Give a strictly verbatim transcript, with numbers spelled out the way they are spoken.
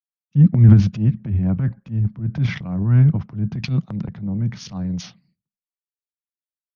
Die Universität beherbergt die British Library of Political and Economic Science.